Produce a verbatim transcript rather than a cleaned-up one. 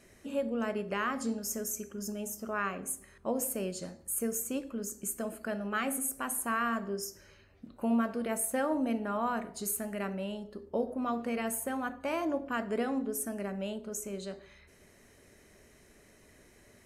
irregularidade nos seus ciclos menstruais, ou seja, seus ciclos estão ficando mais espaçados, com uma duração menor de sangramento ou com uma alteração até no padrão do sangramento, ou seja,